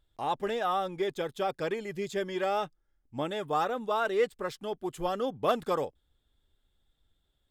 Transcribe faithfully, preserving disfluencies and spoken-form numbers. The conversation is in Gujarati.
આપણે આ અંગે ચર્ચા કરી લીધી છે, મીરા! મને વારંવાર એ જ પ્રશ્નો પૂછવાનું બંધ કરો.